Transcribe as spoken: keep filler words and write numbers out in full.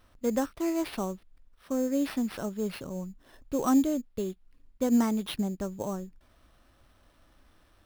The doctor resolved, for reasons of his own, to undertake the management of all.